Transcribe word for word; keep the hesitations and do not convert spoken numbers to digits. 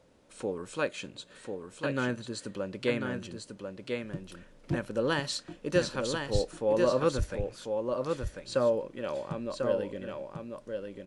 for reflections, for reflections, and neither does the Blender game and engine. Does the Blender game engine. Nevertheless, it does Nevertheless, have support for a lot of other things. For a lot of other things. So you know, I'm not so, really gonna. You know, I'm not really gonna.